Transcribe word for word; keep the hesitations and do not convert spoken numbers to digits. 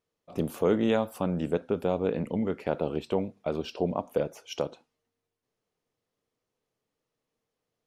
Ab dem Folgejahr fanden die Wettbewerbe in umgekehrter Richtung, also stromabwärts, statt.